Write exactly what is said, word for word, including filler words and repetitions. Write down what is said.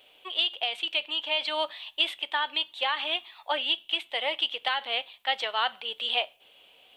एक ऐसी टेक्निक है जो इस किताब में क्या है और ये किस तरह की किताब है का जवाब देती है।